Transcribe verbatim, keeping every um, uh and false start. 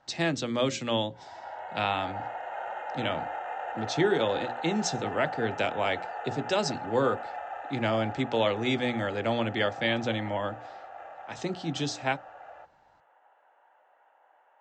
tense, emotional, um, you know, material into the record that, like, if it doesn't work, you know, and people are leaving or they don't want to be our fans anymore, I think you just have